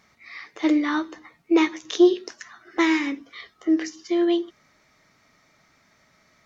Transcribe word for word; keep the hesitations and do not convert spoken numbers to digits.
That love never keeps a man from pursuing